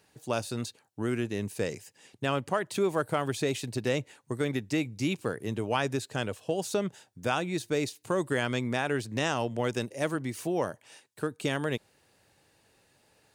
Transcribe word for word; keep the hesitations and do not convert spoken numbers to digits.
lessons rooted in faith. Now, in part two of our conversation today, we're going to dig deeper into why this kind of wholesome, values-based programming matters now more than ever before. Kirk Cameron